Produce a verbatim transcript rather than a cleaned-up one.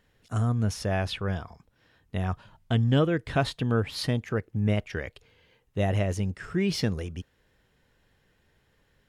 on the SaaS realm. Now, another customer-centric metric that has increasingly become